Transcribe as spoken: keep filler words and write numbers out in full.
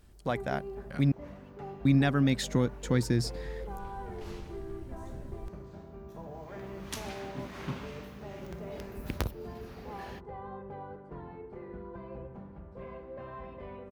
like that. Yeah. We we never make stro- choices.